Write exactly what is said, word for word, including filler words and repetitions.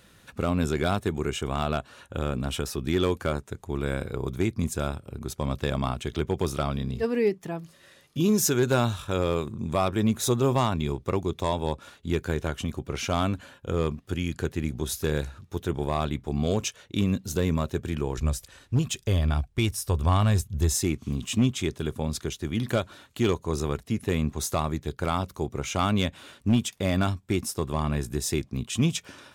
Pravne zagate bo reševala uh, naša sodelavka, takole odvetnica, gospa Mateja Maček. Lepo pozdravljeni. Dobro jutro. In seveda uh, vabljeni k sodelovanju. Prav gotovo je kaj takšnih vprašanj, uh, pri katerih boste potrebovali pomoč in zdaj imate priložnost. Nič ena, petsto dvanajst, deset, nič, nič je telefonska številka, ki lahko zavrtite in postavite kratko vprašanje. Nič ena, petsto dvanajst, deset, nič, nič.